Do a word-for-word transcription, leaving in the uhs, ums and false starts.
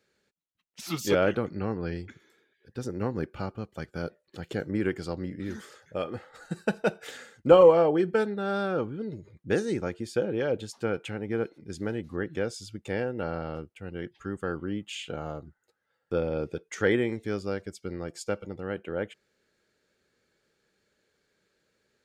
Yeah, I don't normally. It doesn't normally pop up like that. I can't mute it because I'll mute you. Um, no, uh, we've been uh, we've been busy, like you said. Yeah, just uh, trying to get as many great guests as we can. Uh, trying to improve our reach. Um, the the trading feels like it's been like stepping in the right direction.